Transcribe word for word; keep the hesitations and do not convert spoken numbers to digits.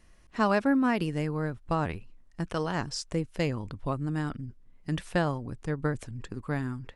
However mighty they were of body, at the last they failed upon the mountain, and fell with their burthen to the ground.